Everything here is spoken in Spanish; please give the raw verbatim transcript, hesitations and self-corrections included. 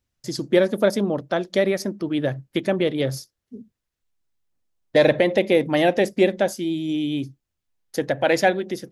Si supieras que fueras inmortal, ¿qué harías en tu vida? ¿Qué cambiarías? De repente que mañana te despiertas y se te aparece algo y te dice,